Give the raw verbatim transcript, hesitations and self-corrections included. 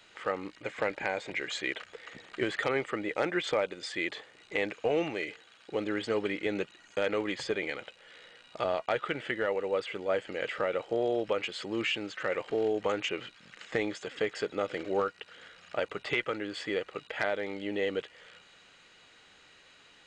from the front passenger seat. It was coming from the underside of the seat, and only when there was nobody in the uh, nobody sitting in it. Uh, I couldn't figure out what it was for the life of me. I tried a whole bunch of solutions, tried a whole bunch of things to fix it. Nothing worked. I put tape under the seat. I put padding. You name it.